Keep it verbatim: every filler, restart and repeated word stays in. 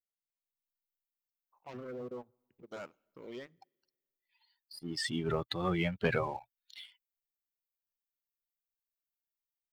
Hola, bro. ¿Qué tal? ¿Todo bien? Sí, sí, bro, todo bien, pero